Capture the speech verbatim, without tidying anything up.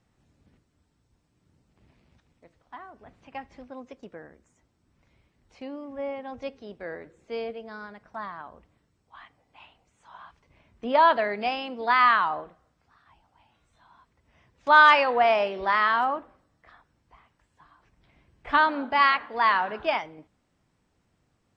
There's a cloud. Let's take out two little dicky birds. Two little dicky birds sitting on a cloud. One named Soft, the other named Loud. Fly away, Soft. Fly away, Loud. Come back, Soft. Come back, Loud. Again.